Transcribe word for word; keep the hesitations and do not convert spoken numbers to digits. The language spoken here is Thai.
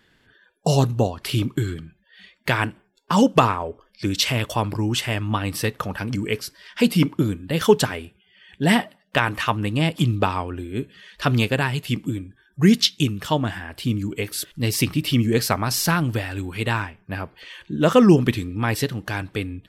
ออนบอกทีมอื่นการเอาท์บาวด์หรือแชร์ความรู้แชร์ mindset ของทาง ยู เอ็กซ์ ให้ทีมอื่นได้เข้าใจและการทำในแง่ inbound หรือทำยังไงก็ได้ให้ทีมอื่น reach in เข้ามาหาทีม ยู เอ็กซ์ ในสิ่งที่ทีม ยู เอ็กซ์ สามารถสร้าง value ให้ได้นะครับแล้วก็รวมไปถึง mindset ของการเป็น